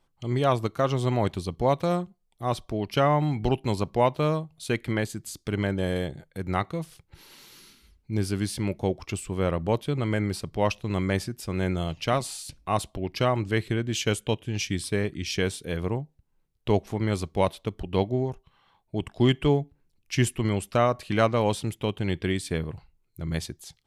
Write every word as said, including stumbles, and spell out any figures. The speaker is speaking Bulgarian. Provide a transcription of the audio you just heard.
Ами аз да кажа за моята заплата. Аз получавам брутна заплата. Всеки месец при мен е еднакъв. Независимо колко часове работя. На мен ми се плаща на месец, а не на час. Аз получавам две хиляди шестстотин шейсет и шест евро. Толкова ми е заплатата по договор, от които чисто ми остават хиляда осемстотин и трийсет евро на месец.